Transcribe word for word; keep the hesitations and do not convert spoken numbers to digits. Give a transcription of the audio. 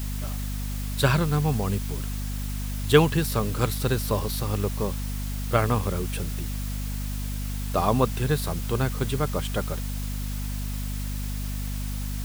ଯାହାର ନାମ ମଣିପୁର, ଯେଉଁଠି ସଂଘର୍ଷରେ ଶହ ଶହ ଲୋକ ପ୍ରାଣ ହରାଉଛନ୍ତି। ତା ମଧ୍ୟରେ ସାନ୍ତ୍ୱନା ଖୋଜିବା କଷ୍ଟକର।